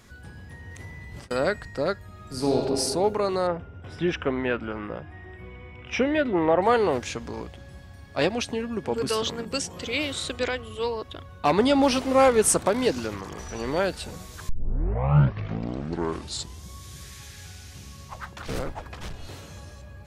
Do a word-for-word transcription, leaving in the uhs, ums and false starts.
Так, так. Золото собрано. Слишком медленно. Че медленно? Нормально вообще было. А я, может, не люблю по-быстрому. Вы должны быстрее собирать золото. А мне, может, нравится по-медленному, понимаете? Нравится. Так.